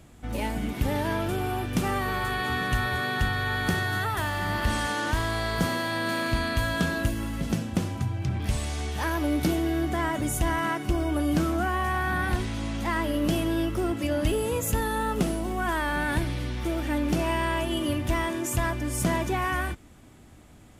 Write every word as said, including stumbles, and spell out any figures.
yang terluka. Tak mungkin tak bisa ku mendua, tak ingin ku pilih semua, ku hanya inginkan satu saja.